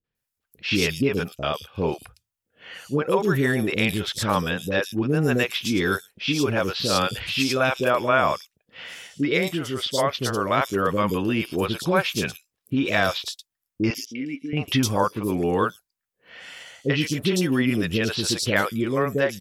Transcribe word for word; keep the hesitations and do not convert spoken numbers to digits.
She had given up hope. When overhearing the angel's comment that within the next year she would have a son, she laughed out loud. The angel's response to her laughter of unbelief was a question. He asked, "Is anything too hard for the Lord?" As you continue reading the Genesis account, you learn that